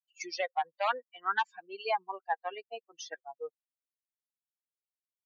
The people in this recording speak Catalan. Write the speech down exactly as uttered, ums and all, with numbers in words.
Josep Anton en una família molt catòlica i conservadora.